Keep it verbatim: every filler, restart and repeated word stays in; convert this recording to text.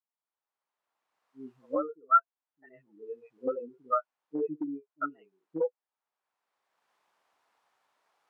ผมก็รู้สึกว่าคะแนนผมเยอะไงผมก็เลยรู้สึกว่าคือจริงๆตำแหน่งพวก